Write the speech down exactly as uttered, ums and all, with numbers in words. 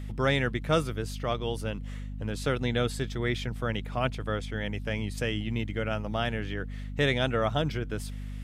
brainer because of his struggles, and, and there's certainly no situation for any controversy or anything. You say you need to go down the minors, you're hitting under one hundred this